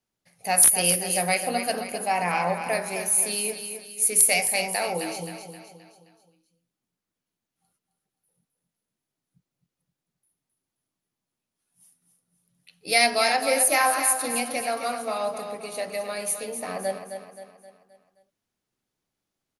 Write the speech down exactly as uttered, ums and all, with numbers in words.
Tá cedo, já vai colocando pro varal pra ver se se seca ainda hoje. E agora ver se a lasquinha quer dar uma volta, porque já deu uma esquentada.